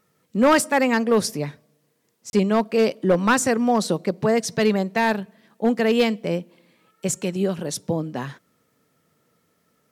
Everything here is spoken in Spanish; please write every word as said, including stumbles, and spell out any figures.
no estar en angustia, sino que lo más hermoso que puede experimentar un creyente es que Dios responda.